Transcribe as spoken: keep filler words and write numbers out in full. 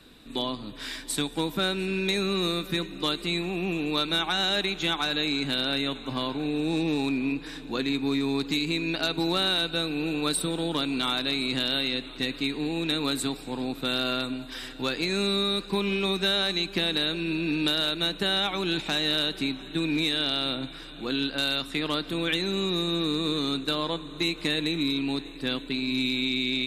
سقفا من فضة ومعارج عليها يظهرون ولبيوتهم أبوابا وسررا عليها يتكئون وزخرفا وإن كل ذلك لما متاع الحياة الدنيا والآخرة عند ربك للمتقين.